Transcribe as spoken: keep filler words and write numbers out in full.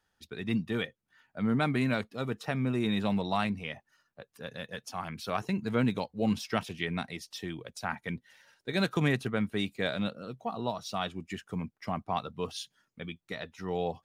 but they didn't do it. And remember, you know, over ten million is on the line here at, at, at times. So I think they've only got one strategy, and that is to attack. And they're going to come here to Benfica, and a, a, quite a lot of sides would just come and try and park the bus, maybe get a draw,